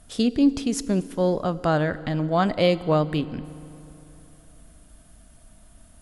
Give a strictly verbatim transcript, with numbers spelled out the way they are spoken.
heaping teaspoonful of butter and one egg well beaten.